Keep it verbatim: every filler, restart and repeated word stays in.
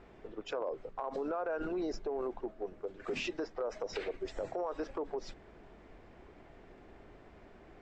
pentru cealaltă. Amânarea nu este un lucru bun, pentru că și despre asta se vorbește acum, despre o posibilitate